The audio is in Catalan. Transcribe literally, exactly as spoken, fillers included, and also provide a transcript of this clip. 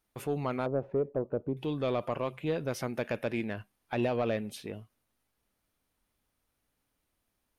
Fou manada a fer pel capítol de la parròquia de Santa Caterina, allà a València.